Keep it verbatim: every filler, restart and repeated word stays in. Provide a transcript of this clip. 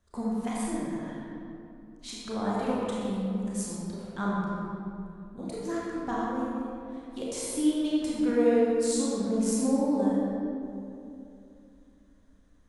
Confessing her, she glided up to him with a sort of amble, not exactly bowing, yet seeming to grow suddenly smaller.